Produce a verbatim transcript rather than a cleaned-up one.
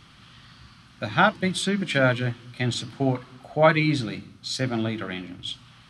The Heartbeat Supercharger can support quite easily seven litre engines.